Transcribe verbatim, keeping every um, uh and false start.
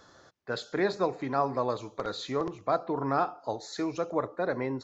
Després del final de les operacions va tornar als seus aquarteraments